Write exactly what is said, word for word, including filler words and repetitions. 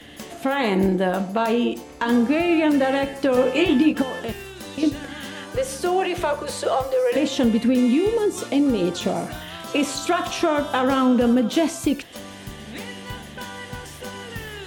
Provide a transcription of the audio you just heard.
Friend by Hungarian director Ildikó Emery. The story focuses on the relation between humans and nature. It's structured around a majestic